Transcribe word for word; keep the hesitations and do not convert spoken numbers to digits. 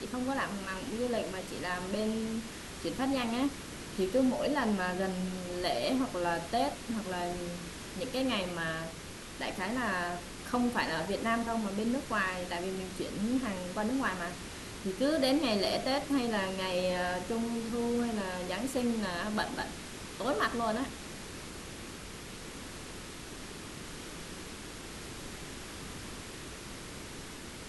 Chị không có làm làm du lịch mà chị làm bên chuyển phát nhanh á, thì cứ mỗi lần mà gần lễ hoặc là Tết hoặc là những cái ngày mà đại khái là không phải là ở Việt Nam không mà bên nước ngoài, tại vì mình chuyển hàng qua nước ngoài mà, thì cứ đến ngày lễ Tết hay là ngày Trung thu hay là Giáng sinh là bận bận tối mặt luôn á.